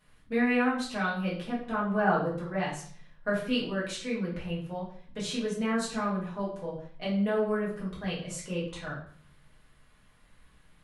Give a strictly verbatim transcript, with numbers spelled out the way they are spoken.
Mary Armstrong had kept on well with the rest. Her feet were extremely painful, but she was now strong and hopeful, and no word of complaint escaped her.